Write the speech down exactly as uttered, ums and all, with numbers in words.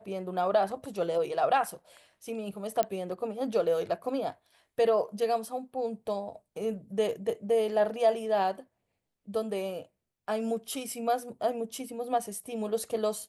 pidiendo un abrazo, pues yo le doy el abrazo. Si mi hijo me está pidiendo comida, yo le doy la comida. Pero llegamos a un punto eh, de, de- de la realidad donde hay muchísimas, hay muchísimos más estímulos que los